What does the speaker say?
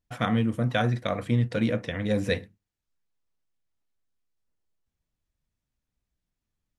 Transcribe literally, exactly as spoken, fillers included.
اعمله، فانت عايزك تعرفيني الطريقه بتعمليها ازاي.